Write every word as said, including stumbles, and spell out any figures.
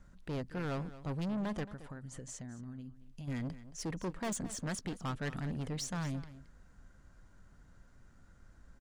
Be a girl, a weaning mother performs this ceremony, and suitable presents must be offered on either side.